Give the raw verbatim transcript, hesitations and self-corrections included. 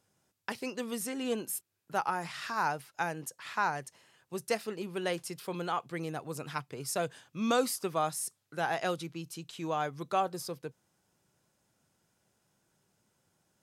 I think the resilience that I have and had was definitely related from an upbringing that wasn't happy. So most of us that are L G B T Q I, regardless of the